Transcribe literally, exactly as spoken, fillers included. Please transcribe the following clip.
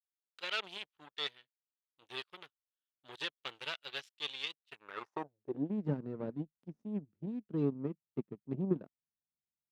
कर्म ही फूटे हैं। देखो ना, मुझे पंद्रह अगस्त के लिए चेन्नई से दिल्ली जाने वाली किसी भी ट्रेन में टिकट नहीं मिला।